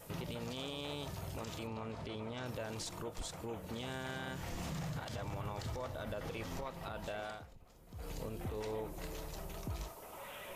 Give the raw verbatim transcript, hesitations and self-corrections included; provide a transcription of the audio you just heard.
Mungkin ini mounting-mountingnya dan skrup-skrupnya, ada monopod, ada tripod, ada untuk